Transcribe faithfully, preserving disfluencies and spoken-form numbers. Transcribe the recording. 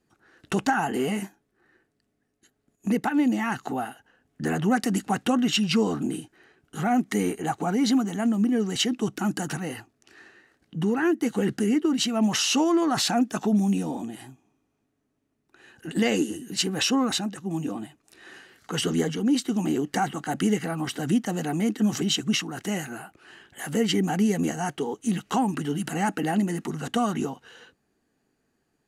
totale né pane né acqua della durata di quattordici giorni durante la Quaresima dell'anno millenovecentottantatré. Durante quel periodo ricevevamo solo la Santa Comunione. Lei riceve solo la Santa Comunione. Questo viaggio mistico mi ha aiutato a capire che la nostra vita veramente non finisce qui sulla terra. La Vergine Maria mi ha dato il compito di pregare per le anime del purgatorio,